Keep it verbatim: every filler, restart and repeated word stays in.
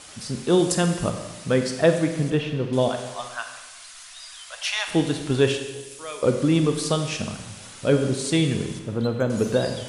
It's an ill temper makes every condition of life unhappy. A cheerful disposition will throw a gleam of sunshine over the scenery of a November day.